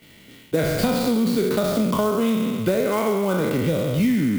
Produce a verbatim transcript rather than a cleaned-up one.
That's Tuscaloosa Custom Carbine. They are the one that can help you